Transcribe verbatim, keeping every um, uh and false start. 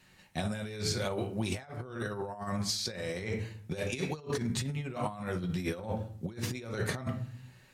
And that is, uh, we have heard Iran say that it will continue to honor the deal with the other countries.